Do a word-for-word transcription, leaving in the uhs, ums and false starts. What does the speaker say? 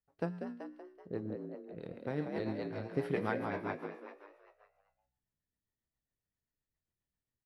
ال- فاهم ال- هتفرق معاك بعدين.